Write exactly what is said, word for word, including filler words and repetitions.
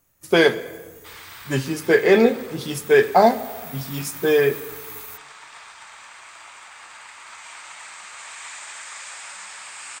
Dijiste, dijiste N, dijiste A, dijiste...